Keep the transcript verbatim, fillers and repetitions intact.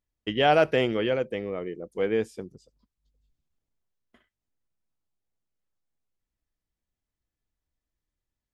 Ya la tengo, ya la tengo, Gabriela. Puedes empezar.